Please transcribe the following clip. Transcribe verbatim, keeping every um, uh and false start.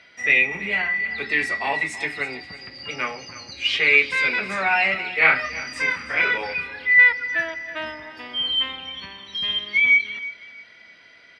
thing. Yeah. But there's all these different, you know, shapes and a variety. Yeah, it's incredible.